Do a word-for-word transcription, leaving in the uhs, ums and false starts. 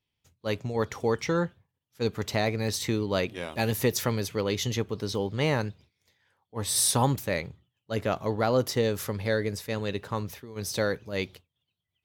like more torture for the protagonist who like yeah. benefits from his relationship with this old man, or something like a, a relative from Harrigan's family to come through and start like